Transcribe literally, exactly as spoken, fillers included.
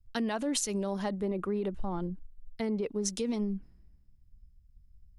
Another signal had been agreed upon, and it was given.